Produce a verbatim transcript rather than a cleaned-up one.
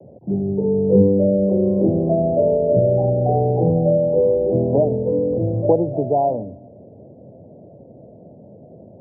What is desiring?